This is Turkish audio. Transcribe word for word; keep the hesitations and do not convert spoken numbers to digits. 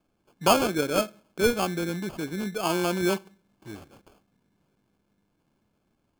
Bana göre Peygamberin bu sözünün bir anlamı yok diyorlar.